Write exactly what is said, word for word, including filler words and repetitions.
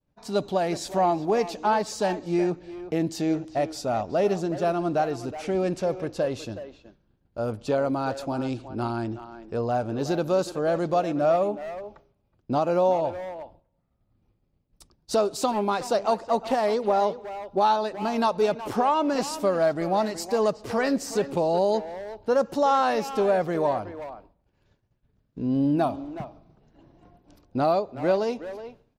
to the place from which I sent you into exile. Ladies and gentlemen, that is the true interpretation of Jeremiah twenty-nine eleven. Is it a verse for everybody? No, not at all. So someone might say, okay, well, while it may not be a promise for everyone, it's still a principle that applies to everyone. No. No, really?